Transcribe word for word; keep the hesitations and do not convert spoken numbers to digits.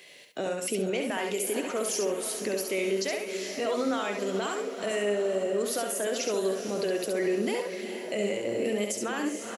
e, filmi, belgeseli Crossroads gösterilecek ve onun ardından e, Vuslat Saraçoğlu moderatörlüğünde e, yönetmen